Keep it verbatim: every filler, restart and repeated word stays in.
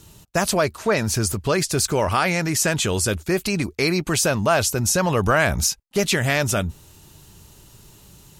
That's why Quince is the place to score high-end essentials at fifty to eighty percent less than similar brands. Get your hands on